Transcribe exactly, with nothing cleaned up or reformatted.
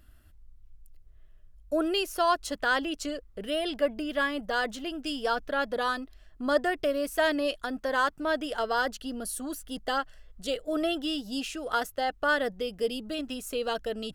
उन्नी सौ छताली च, रेलगड्डी राहें दार्जिलिंग दी यात्रा दरान, मदर टेरेसा ने अंतरात्मा दी आवाज गी मसूस कीता जे उ'नें गी यीशु आस्तै भारत दे गरीबें दी सेवा करनी चाहिदी।